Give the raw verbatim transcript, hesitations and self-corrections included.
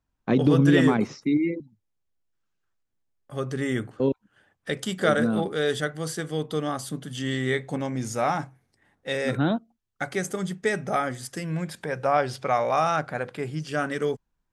Aí Ô, dormia mais Rodrigo, cedo. Rodrigo, Ô, aqui, pois cara, não. ô, é, já que você voltou no assunto de economizar, é, Aham. a questão de pedágios, tem muitos pedágios para lá, cara, porque Rio de Janeiro